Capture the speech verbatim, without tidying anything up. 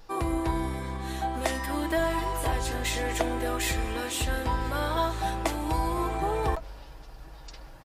迷途的人在城市中丢失了什么？